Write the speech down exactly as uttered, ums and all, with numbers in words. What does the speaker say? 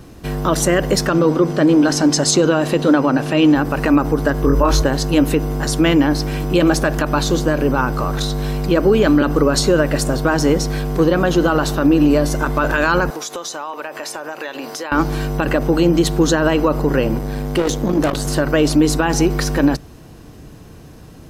El cert és que el meu grup tenim la sensació d'haver fet una bona feina perquè hem aportat propostes i hem fet esmenes i hem estat capaços d'arribar a acords. I avui, amb l'aprovació d'aquestes bases, podrem ajudar les famílies a pagar la costosa obra que s'ha de realitzar perquè puguin disposar d'aigua corrent, que és un dels serveis més bàsics que necessiten.